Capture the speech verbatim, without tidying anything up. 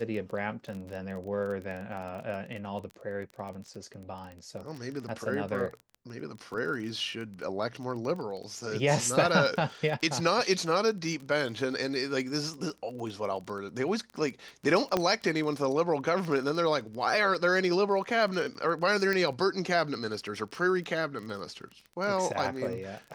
city of Brampton than there were than uh, uh, in all the prairie provinces combined. So well, maybe the that's prairie another. Pro- maybe the prairies should elect more liberals. It's yes, not a. yeah. It's not. It's not a deep bench, and and it, like this is, this is always what Alberta. They always like they don't elect anyone to the liberal government, and then they're like, why aren't there any liberal cabinet, or why aren't there any Albertan cabinet ministers or prairie cabinet ministers? Well, exactly, I mean, yeah.